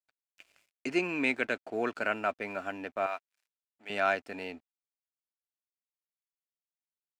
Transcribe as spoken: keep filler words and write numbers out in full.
ඉතින් මේකට කෝල් කරන්න අපෙන් අහන්න එපා මේ ආයතනයෙන්